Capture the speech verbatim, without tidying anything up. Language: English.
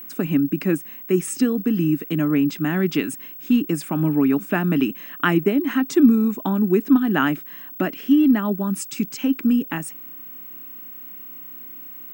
for him because they still believe in arranged marriages. He is from a royal family. I then had to move on with my life, but he now wants to take me as